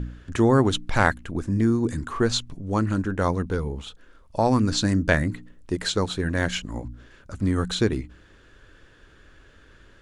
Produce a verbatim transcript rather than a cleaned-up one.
The drawer was packed with new and crisp one hundred dollar bills, all in the same bank, the Excelsior National, of New York City.